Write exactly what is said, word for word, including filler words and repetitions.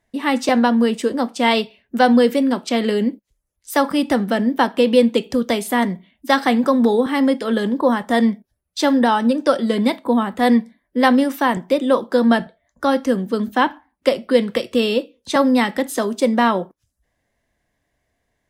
hai trăm ba mươi chuỗi ngọc trai và mười viên ngọc trai lớn. Sau khi thẩm vấn và kê biên tịch thu tài sản, Gia Khánh công bố hai mươi tội lớn của Hòa Thân. Trong đó những tội lớn nhất của Hòa Thân là mưu phản tiết lộ cơ mật, coi thường vương pháp, cậy quyền cậy thế, trong nhà cất giấu chân bảo.